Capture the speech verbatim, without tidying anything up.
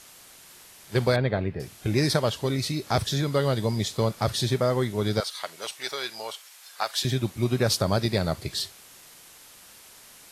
δεν μπορεί να είναι καλύτερη. Πλήρης απασχόληση, αύξηση των πραγματικών μισθών, αύξηση παραγωγικότητας, χαμηλός πληθωρισμός, αύξηση του πλούτου και ασταμάτητη ανάπτυξη.